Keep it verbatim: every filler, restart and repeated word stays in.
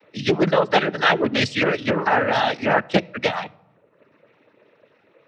You would know better than I would miss your, your, uh, your kick down.